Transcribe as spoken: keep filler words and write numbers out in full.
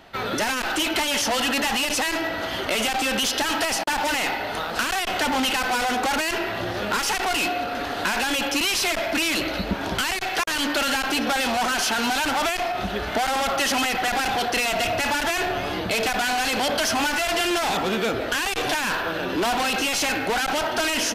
যারা আত্মিককারী সহযোগিতা দিয়েছেন এই জাতীয় দৃষ্টান্ত স্থাপনে আরো একটা ভূমিকা পালন করবেন। আশা করি আগামী তিরিশে এপ্রিল আরেকটা আন্তর্জাতিকভাবে মহা সম্মেলন হবে, পরবর্তী সময়ে পেপার পত্রিকায় দেখতে পারবেন। এটা বাঙালি বৌদ্ধ সমাজের জন্য আরেকটা নব ইতিহাসের গোড়াপত্তনের